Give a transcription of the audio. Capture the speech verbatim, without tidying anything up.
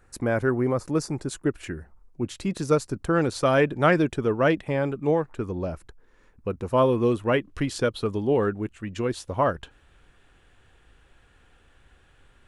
this matter we must listen to Scripture, which teaches us to turn aside neither to the right hand nor to the left, but to follow those right precepts of the Lord which rejoice the heart.